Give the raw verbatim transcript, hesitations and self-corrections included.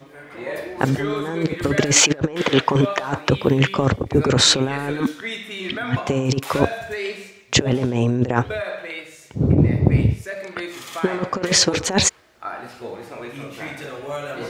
abbandonando progressivamente il contatto con il corpo più grossolano, materico, cioè le membra. Non occorre sforzarsi.